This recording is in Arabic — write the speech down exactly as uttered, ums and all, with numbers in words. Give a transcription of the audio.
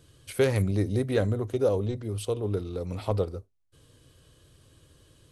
مش فاهم ليه ليه بيعملوا كده او ليه بيوصلوا للمنحدر ده.